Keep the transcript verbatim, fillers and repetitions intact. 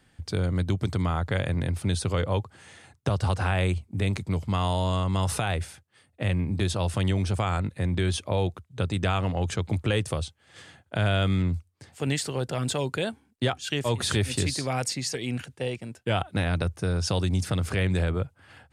uh, met doelpunten te maken. En, en Van Nistelrooy ook. Dat had hij, denk ik, nog maal, maal vijf. En dus al van jongs af aan. En dus ook dat hij daarom ook zo compleet was. Um, Van Nistelrooy trouwens ook, hè? Ja, schriftjes, ook schriftjes. Met situaties erin getekend. Ja, nou ja, dat uh, zal hij niet van een vreemde hebben.